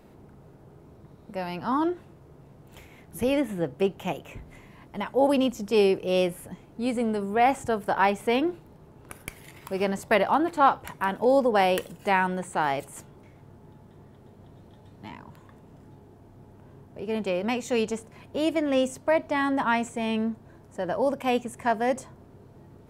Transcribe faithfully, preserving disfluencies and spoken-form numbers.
going on. See, this is a big cake. And now all we need to do is, using the rest of the icing, we're going to spread it on the top and all the way down the sides. Now, what you're going to do, make sure you just evenly spread down the icing so that all the cake is covered.